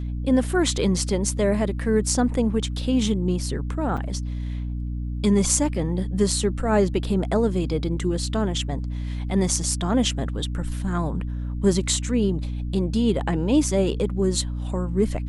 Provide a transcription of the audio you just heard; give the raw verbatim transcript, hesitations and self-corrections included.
In the first instance, there had occurred something which occasioned me surprise. In the second, this surprise became elevated into astonishment, and this astonishment was profound, was extreme. Indeed, I may say it was horrific.